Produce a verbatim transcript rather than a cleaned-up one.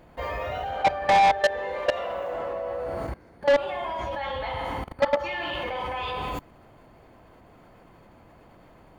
扉が閉まります。ご注意ください。